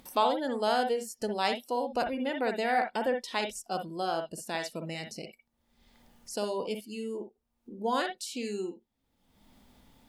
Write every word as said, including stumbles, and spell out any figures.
Falling in love is delightful, but remember, there are other types of love besides romantic. So if you want to